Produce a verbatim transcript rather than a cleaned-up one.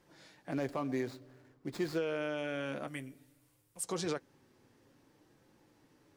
And I found this, which is, uh, I mean, of course, it's a